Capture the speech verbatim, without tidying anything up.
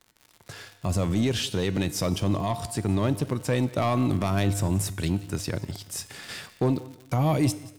Also wir streben jetzt dann schon achtzig und neunzig Prozent an, weil sonst bringt das ja nichts. Und da ist